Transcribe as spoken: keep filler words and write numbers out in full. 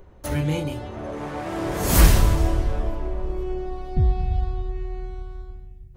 remaining.